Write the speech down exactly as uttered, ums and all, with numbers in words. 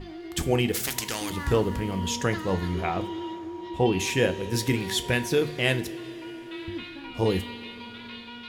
twenty to fifty dollars a pill, depending on the strength level you have. Holy shit, like this is getting expensive, and it's holy